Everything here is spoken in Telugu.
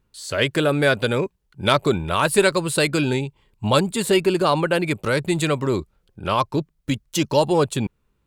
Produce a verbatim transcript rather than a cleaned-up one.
సైకిల్ అమ్మే అతను నాకు నాసిరకపు సైకిల్ని మంచి సైకిల్గా అమ్మడానికి ప్రయత్నించినప్పుడు నాకు పిచ్చి కోపం వచ్చింది.